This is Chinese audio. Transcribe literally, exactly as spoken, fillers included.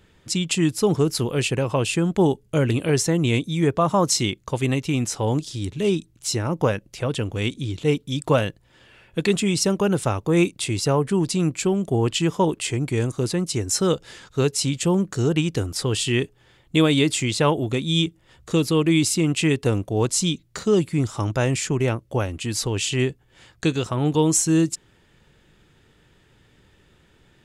机制综合组二十六号宣布，二零二三年一月八号起 ，COVID 十九 从乙类甲管调整为乙类乙管。而根据相关的法规，取消入境中国之后全员核酸检测和集中隔离等措施。另外，也取消五个一、客座率限制等国际客运航班数量管制措施。各个航空公司